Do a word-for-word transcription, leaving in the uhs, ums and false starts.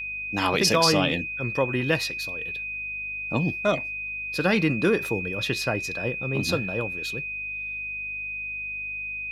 Now I it's exciting. I am probably less excited. Oh. Oh. Today didn't do it for me, I should say today. I mean, okay. Sunday, obviously.